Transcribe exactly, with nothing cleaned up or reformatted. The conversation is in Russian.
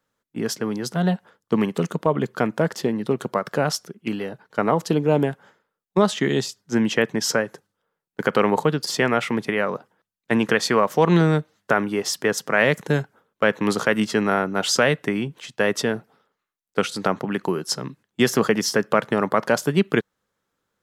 Если вы не знали, то мы не только паблик ВКонтакте, не только подкаст или канал в Телеграме. У нас еще есть замечательный сайт, на котором выходят все наши материалы. Они красиво оформлены, там есть спецпроекты, поэтому заходите на наш сайт и читайте то, что там публикуется. Если вы хотите стать партнером подкаста Deep,